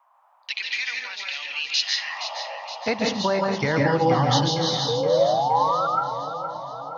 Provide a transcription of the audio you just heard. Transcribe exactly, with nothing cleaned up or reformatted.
The computer was no means it displayed terrible nonsense.